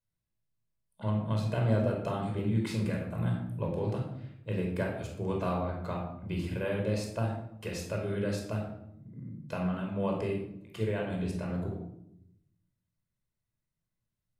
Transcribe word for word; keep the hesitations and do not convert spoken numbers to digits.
on, on sitä mieltä, että tämä on hyvin yksinkertainen lopulta. Eli jos puhutaan vaikka vihreydestä, kestävyydestä, tämmöinen muotikirjainyhdistelmä kuin